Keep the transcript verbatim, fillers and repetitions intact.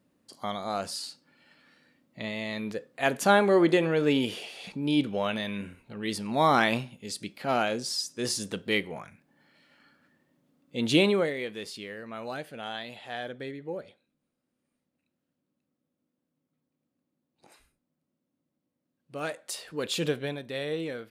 on us. And at a time where we didn't really need one, and the reason why is because this is the big one. In January of this year, my wife and I had a baby boy. But what should have been a day of